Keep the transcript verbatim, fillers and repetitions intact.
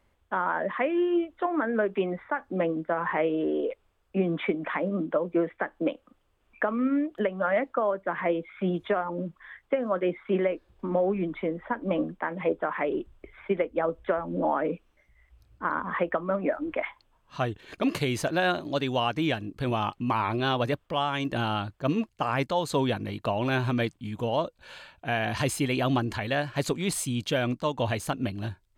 啊，喺中文裏邊失明就係完全睇唔到，叫失明。咁另外一個就係視障，即係我哋視力冇完全失明，但係就係視力有障礙啊，係咁樣樣嘅。係，咁其實咧，我哋話啲人，譬如話盲啊或者 blind 啊，咁大多數人嚟講咧，係咪如果誒係視力有問題咧，係屬於視障多過係失明咧？